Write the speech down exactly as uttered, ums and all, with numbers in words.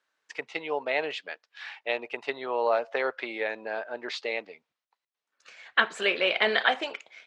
continual management and continual uh, therapy and uh, understanding. Absolutely. And I think